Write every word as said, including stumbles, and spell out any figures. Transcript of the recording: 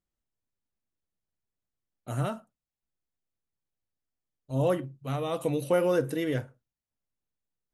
Ajá. Oh, va, va, como un juego de trivia.